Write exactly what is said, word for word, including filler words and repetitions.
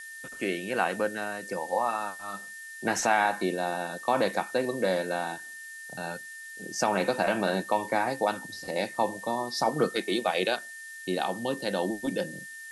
chuyện với lại bên uh, chỗ uh, NASA thì là có đề cập tới vấn đề là uh, sau này có thể mà con cái của anh cũng sẽ không có sống được theo kiểu vậy đó, thì là ông mới thay đổi quyết định.